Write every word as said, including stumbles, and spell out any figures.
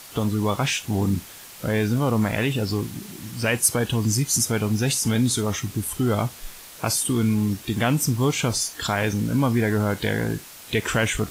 dann so überrascht wurden. Weil, sind wir doch mal ehrlich, also seit zweitausendsiebzehn, zweitausendsechzehn, wenn nicht sogar schon viel früher, hast du in den ganzen Wirtschaftskreisen immer wieder gehört, der der Crash wird